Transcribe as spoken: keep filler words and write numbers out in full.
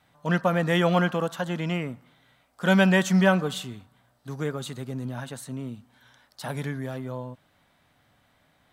오늘 밤에 내 영혼을 도로 찾으리니 그러면 내 준비한 것이 누구의 것이 되겠느냐 하셨으니 자기를 위하여